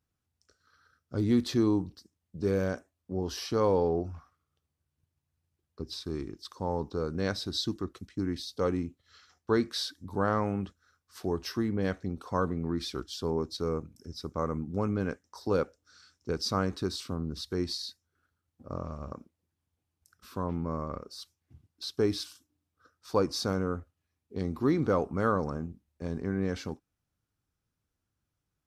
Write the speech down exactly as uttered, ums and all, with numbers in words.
a YouTube that will show, let's see, it's called uh, NASA Supercomputer Study Breaks Ground for Tree Mapping Carving Research. So it's a it's about a one minute clip that scientists from the space uh, from uh, Space Flight Center in Greenbelt, Maryland, and International